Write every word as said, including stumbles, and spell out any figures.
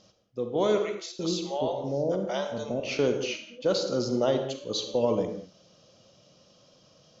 The boy reached the reached the small, small, abandoned abandoned church just as night was falling.